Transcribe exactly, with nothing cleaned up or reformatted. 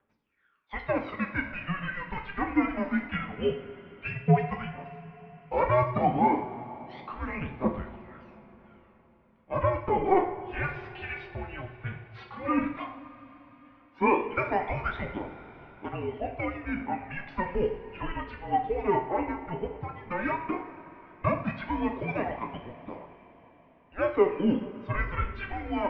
そしたら全てっていろいろ言うと時間がありませんけれども、ピンポイントで言います。あなたは救られたということです。あなたはイエス・キリストによって救われた。さあ、皆さんどうでしょうか。あの、本当にね、あの、みゆきさんもいろいろ自分はこうだろう、ああだって本当に悩んだ。なんで自分はこうだろうかと思った。皆さんもそれぞれ自分は